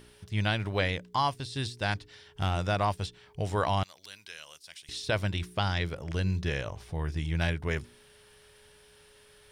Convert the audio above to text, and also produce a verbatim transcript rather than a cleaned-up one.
the United Way offices. That uh, that office over on Lyndale. It's actually seventy-five Lyndale for the United Way.